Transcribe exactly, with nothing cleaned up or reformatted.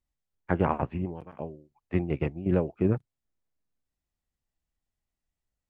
حاجه عظيمه بقى، والدنيا جميله وكده.